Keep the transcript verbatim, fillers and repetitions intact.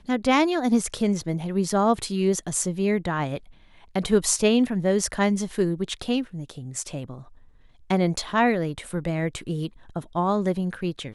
Now Daniel and his kinsmen had resolved to use a severe diet and to abstain from those kinds of food which came from the king's table, and entirely to forbear to eat of all living creatures.